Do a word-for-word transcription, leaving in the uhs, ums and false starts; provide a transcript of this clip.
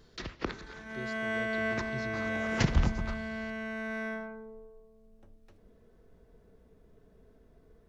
Песня «Я тебе изменяю».